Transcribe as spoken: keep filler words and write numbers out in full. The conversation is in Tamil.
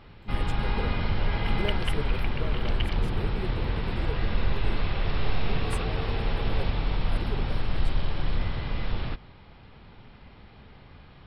மேட்சுக்கு அப்புறம் இங்கிலாந்தை சேர்ந்த ஃபுட்பால் ஃபேன்ஸ் ஸ்டேடியத்தை விட்டு வெளியில போகும்போது ரொம்ப மோசமா நடந்துக்கிட்ட விதம் அருவருப்பா இருந்துச்சு.